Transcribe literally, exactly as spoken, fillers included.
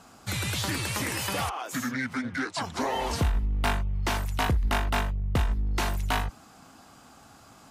Shooting stars didn't even get to cross.